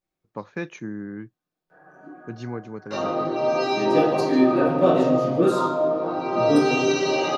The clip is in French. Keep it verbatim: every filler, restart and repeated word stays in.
Parfait, tu dis-moi, dis-moi, tu allais dire quoi? Je veux dire parce que la plupart des gens qui bossent, ils bossent pour